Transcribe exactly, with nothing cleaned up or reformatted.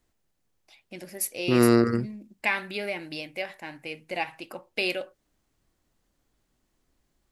Entonces es Mm, un cambio de ambiente bastante drástico, pero